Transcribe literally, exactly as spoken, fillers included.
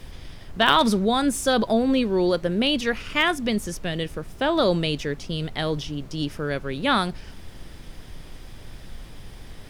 Valve's one sub only rule at the Major has been suspended for fellow Major team L G D Forever Young,